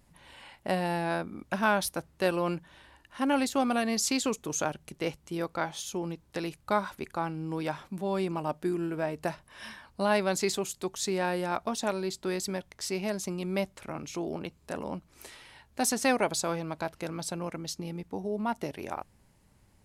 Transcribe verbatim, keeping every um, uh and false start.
haastattelun. Hän oli suomalainen sisustusarkkitehti, joka suunnitteli kahvikannuja, voimalapylväitä, laivan sisustuksia ja osallistui esimerkiksi Helsingin metron suunnitteluun. Tässä seuraavassa ohjelmakatkelmassa Nurmesniemi puhuu materiaalista.